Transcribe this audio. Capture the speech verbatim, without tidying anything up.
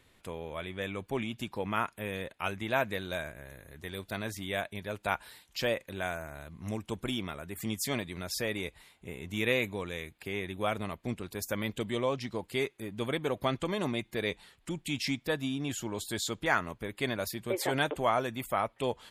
a livello politico, ma eh, al di là del, dell'eutanasia in realtà c'è la, molto prima la definizione di una serie eh, di regole che riguardano appunto il testamento biologico che eh, dovrebbero quantomeno mettere tutti i cittadini sullo stesso piano, perché nella situazione esatto. attuale di fatto